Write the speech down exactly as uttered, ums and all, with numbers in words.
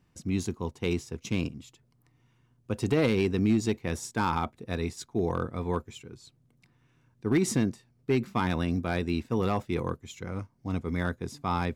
musical tastes have changed. But today, the music has stopped at a score of orchestras. The recent big filing by the Philadelphia Orchestra, one of America's five